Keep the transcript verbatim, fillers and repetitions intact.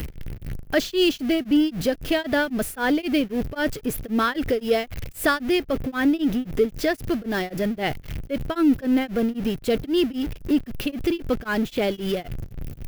Hashish दे बीऽ जख्या दा मसाले दे रूपा च इस्तेमाल करियै सादे पकवानें गी दिलचस्प बनाया जंदा ऐ ते भंङ कन्नै बनी दी चटनी बी इक खेतरी पकान शैली ऐ।